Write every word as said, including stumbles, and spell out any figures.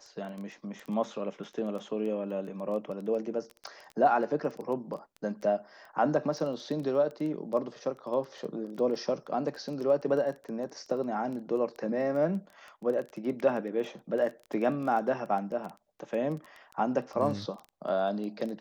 يعني مش مش مصر ولا فلسطين ولا سوريا ولا الامارات ولا الدول دي بس، لا على فكره في اوروبا. ده انت عندك مثلا الصين دلوقتي، وبرضه في الشرق اهو، في دول الشرق عندك الصين دلوقتي بدات ان هي تستغني عن الدولار تماما، وبدات تجيب ذهب يا باشا، بدات تجمع ذهب عندها، انت فاهم. عندك فرنسا يعني كانت